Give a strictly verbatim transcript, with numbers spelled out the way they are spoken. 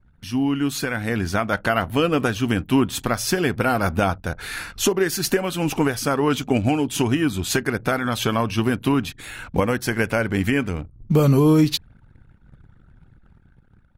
julho será realizada a Caravana das Juventudes para celebrar a data. Sobre esses temas vamos conversar hoje com Ronald Sorriso, secretário nacional de Juventude. Boa noite, secretário, bem-vindo. Boa noite.